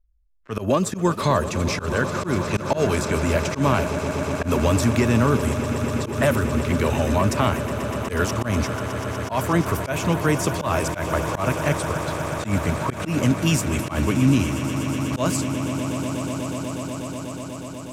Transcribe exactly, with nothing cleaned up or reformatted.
For the ones who work hard to ensure their crew can always go the extra mile, and the ones who get in early so everyone can go home on time, there's Grainger, offering professional-grade supplies backed by product experts so you can quickly and easily find what you need. Plus,